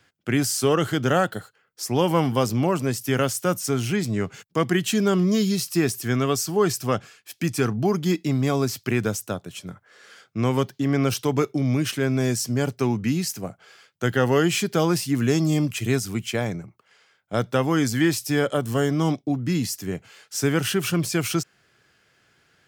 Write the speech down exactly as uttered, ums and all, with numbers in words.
При ссорах и драках, словом, возможности расстаться с жизнью по причинам неестественного свойства в Петербурге имелось предостаточно. Но вот именно чтобы умышленное смертоубийство, таковое считалось явлением чрезвычайным. Оттого известие о двойном убийстве, совершившемся в шестнадцатом